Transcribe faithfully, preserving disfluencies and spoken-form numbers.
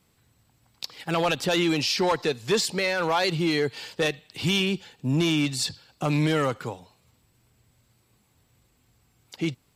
And I want to tell you in short that this man right here, that he needs a miracle. He